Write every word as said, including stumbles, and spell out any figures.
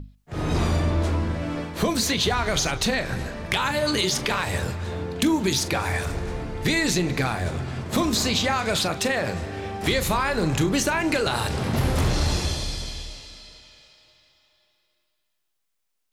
fünfzig Jahre Saturn. Geil ist geil. Du bist geil. Wir sind geil. fünfzig Jahre Saturn. Wir feiern und du bist eingeladen.